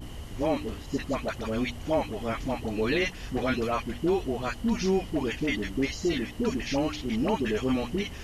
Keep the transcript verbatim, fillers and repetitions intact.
vendre sept cent quatre-vingt-huit francs pour un franc congolais, pour un dollar plutôt, aura toujours pour effet de baisser le taux de change et non de le remonter